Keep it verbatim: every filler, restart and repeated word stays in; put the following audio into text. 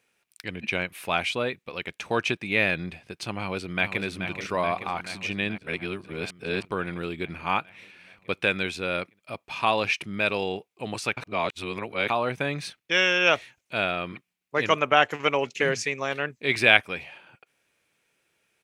and a giant flashlight, but like a torch at the end that somehow has a mechanism to draw oxygen in regular, it's burning really good and hot. But then there's a, a polished metal, almost like goggles with collar things. Yeah, yeah, yeah. Um, like and, on the back of an old kerosene lantern. Exactly.